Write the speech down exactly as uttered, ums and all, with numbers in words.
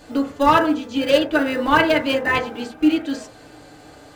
do Fórum de Direito à Memória e à Verdade do Espírito Santo.